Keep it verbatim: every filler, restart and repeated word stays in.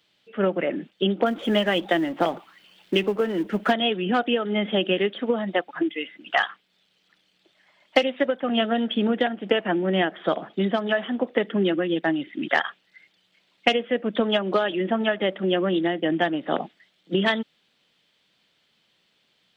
프로그램 인권 침해가 있다면서 미국은 북한의 위협이 없는 세계를 추구한다고 강조했습니다. 해리스 부통령은 비무장지대 방문에 앞서 윤석열 한국 대통령을 예방했습니다. 해리스 부통령과 윤석열 대통령은 이날 면담에서 미한